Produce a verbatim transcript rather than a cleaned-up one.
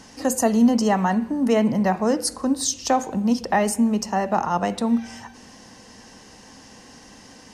Kristalline Diamanten werden in der Holz-, Kunststoff- und Nicht-Eisen-Metallbearbeitung